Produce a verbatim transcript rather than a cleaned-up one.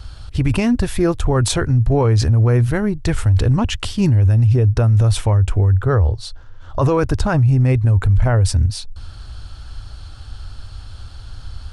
He began to feel toward certain boys in a way very different and much keener than he had done thus far toward girls, although at the time he made no comparisons.